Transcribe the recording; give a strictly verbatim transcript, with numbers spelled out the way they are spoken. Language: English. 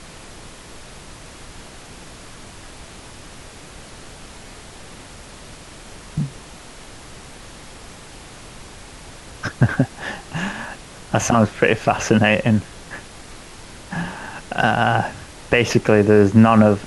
That sounds pretty fascinating. Uh, basically, there's none of